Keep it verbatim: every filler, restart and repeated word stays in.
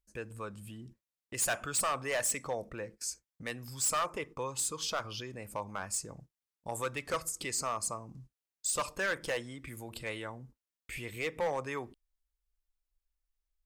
aspects de votre vie et ça peut sembler assez complexe, mais ne vous sentez pas surchargé d'informations. On va décortiquer ça ensemble. Sortez un cahier puis vos crayons, puis répondez aux